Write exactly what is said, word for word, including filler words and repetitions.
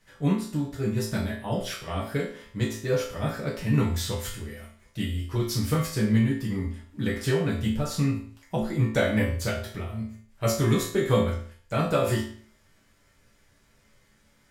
Und du trainierst deine Aussprache mit der Spracherkennungssoftware. Die kurzen fünfzehnminütigen Lektionen, die passen auch in deinen Zeitplan. Hast du Lust bekommen? Dann darf ich